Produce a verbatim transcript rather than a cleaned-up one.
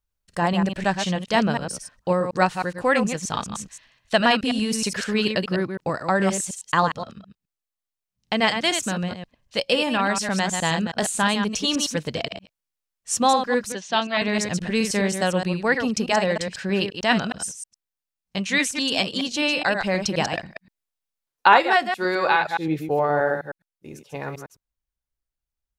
guiding the production of demos or rough recordings of songs that might be used to create a group or artist's album. And at this moment, the A and Rs from S M assign the teams for the day, small groups of songwriters and producers that will be working together to create demos. And Drewski and E J are paired together. I've met Drew actually before these camps.